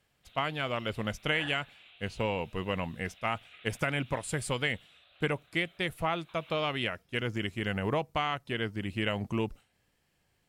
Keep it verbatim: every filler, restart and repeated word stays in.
España, darles una estrella. Eso, pues bueno, está, está en el proceso de... Pero ¿qué te falta todavía? ¿Quieres dirigir en Europa? ¿Quieres dirigir a un club